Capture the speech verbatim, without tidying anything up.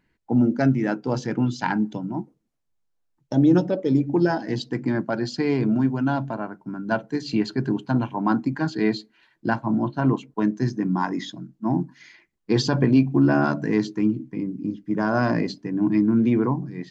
como un candidato a ser un santo, ¿no? También otra película este, que me parece muy buena para recomendarte, si es que te gustan las románticas, es la famosa Los Puentes de Madison, ¿no? Esta película, este, inspirada este, en, un, en un libro,